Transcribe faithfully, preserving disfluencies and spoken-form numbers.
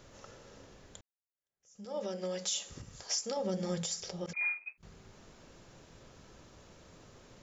Снова ночь, снова ночь, словно.